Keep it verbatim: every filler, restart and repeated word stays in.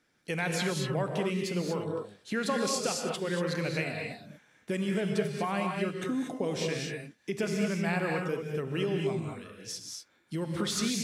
And that's your marketing to the world. Here's all the stuff that Twitter was going to ban. Then you have defined your coup quotient. It doesn't even matter what the, the real number is. Your perceived